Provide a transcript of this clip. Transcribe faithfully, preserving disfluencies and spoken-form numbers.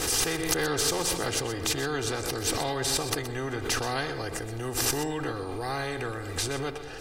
State fair is so special each year is that there's always something new to try, like a new food or a ride or an exhibit